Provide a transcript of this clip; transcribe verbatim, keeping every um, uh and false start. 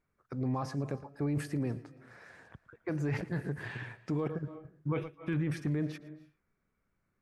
No máximo até para o teu investimento. Quer dizer, tu gostas, gostas de investimentos